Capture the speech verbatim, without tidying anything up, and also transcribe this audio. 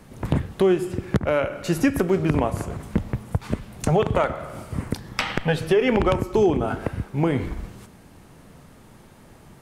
То есть э, частица будет без массы. Вот так. Значит, теорему Голдстоуна мы